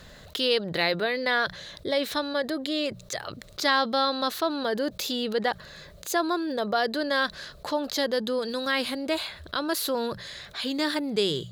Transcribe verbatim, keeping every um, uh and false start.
ꯀꯦꯕ ꯗ꯭ꯔꯥꯏꯕꯔꯅ ꯂꯩꯐꯝ ꯑꯗꯨꯒꯤ ꯆꯞ ꯆꯥꯕ ꯃꯐꯝ ꯑꯗꯨ ꯊꯤꯕꯗ ꯆꯃꯝꯅꯕ ꯑꯗꯨꯅ ꯈꯣꯡꯆꯠ ꯑꯗꯨ ꯅꯨꯡꯉꯥꯏꯍꯟꯗꯦ ꯑꯃꯁꯨꯡ ꯍꯩꯅꯍꯟꯗꯦ ꯫